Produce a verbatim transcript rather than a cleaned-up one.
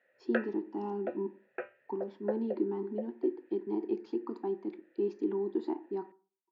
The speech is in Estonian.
Siinkirjutajal kulus mõnikümmend minutit, et need ekslikud väited Eesti looduse ja